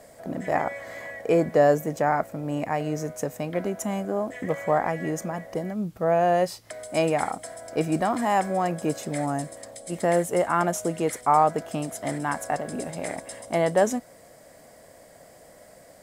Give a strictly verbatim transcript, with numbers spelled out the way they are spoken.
about. It does the job for me. I use it to finger detangle before I use my denim brush. And y'all, if you don't have one, get you one, because it honestly gets all the kinks and knots out of your hair. And it doesn't